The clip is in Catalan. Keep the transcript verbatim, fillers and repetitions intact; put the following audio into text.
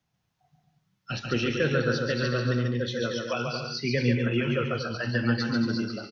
Els projectes les despeses d'administració dels quals siguen inferiors al percentatge màxim admissible.